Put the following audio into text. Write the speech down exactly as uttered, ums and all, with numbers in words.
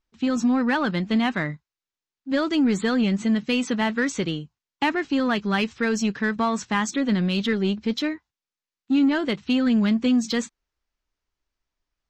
feels more relevant than ever. Building resilience in the face of adversity. Ever feel like life throws you curveballs faster than a major league pitcher? You know that feeling when things just